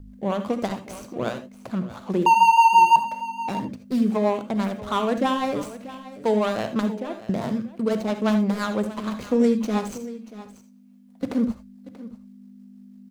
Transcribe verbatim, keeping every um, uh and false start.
Oracle Dex were complete and evil, and I apologize for my judgment, which I've learned now was actually just a complete